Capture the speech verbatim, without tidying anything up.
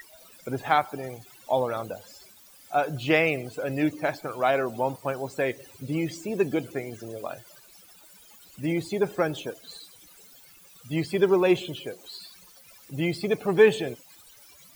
but is happening all around us. Uh, James, a New Testament writer, at one point will say, do you see the good things in your life? Do you see the friendships? Do you see the relationships? Do you see the provision?